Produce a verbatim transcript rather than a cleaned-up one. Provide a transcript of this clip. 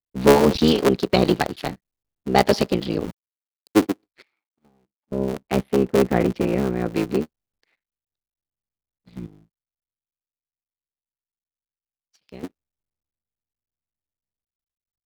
वो ही उनकी पहली वाइफ़ है। मैं तो सेकेंडरी हूँ। तो ऐसे ही कोई गाड़ी चाहिए हमें अभी भी। हुँ। ठीक है।